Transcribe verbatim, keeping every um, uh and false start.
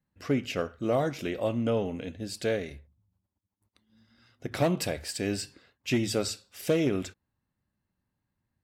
preacher largely unknown in his day. The context is Jesus failed